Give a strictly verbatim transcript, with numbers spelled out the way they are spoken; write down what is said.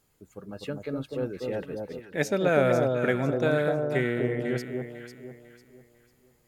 Información, ¿qué nos puedes decir al respecto? Esa es la pregunta que yo